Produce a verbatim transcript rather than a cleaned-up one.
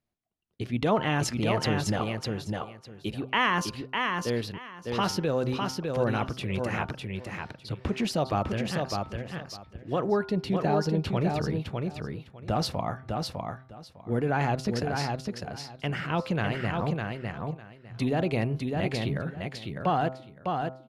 If you don't ask, the answer is no. The answer is no. If you ask, there's a possibility for an opportunity to happen. So put yourself out there. Put yourself out there and ask. What worked in two thousand twenty-three thus far? Thus far. Where did I have success? I have success. And how can I now? How can I now do that again? Do that next year. Next year. But but.